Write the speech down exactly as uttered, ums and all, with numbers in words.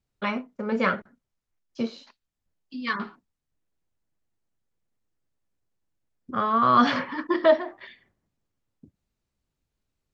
来，怎么讲？就是一样。哦，